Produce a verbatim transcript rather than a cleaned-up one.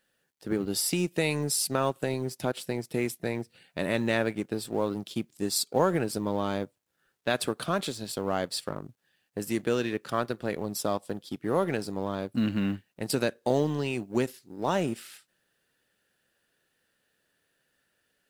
to be able to see things, smell things, touch things, taste things, and, and navigate this world and keep this organism alive. That's where consciousness arrives from, is the ability to contemplate oneself and keep your organism alive. Mm-hmm. And so that only with life